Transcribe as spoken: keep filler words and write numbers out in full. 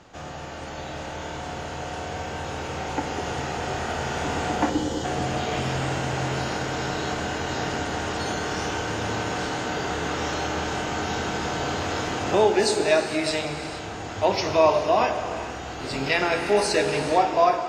All this without using ultraviolet light, using Nano four seventy white light